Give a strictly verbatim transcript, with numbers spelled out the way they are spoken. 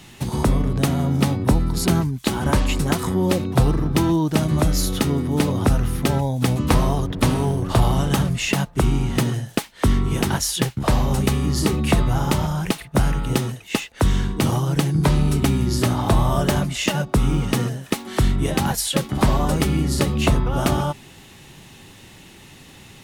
خوردم و بغزم ترک نخورد، پر بودم از تو و حرفام و باد برد. حالم شبیه یه عصر پاییزه که برگ برگش داره میریزه. حالم شبیه یه عصر پاییزه که برگ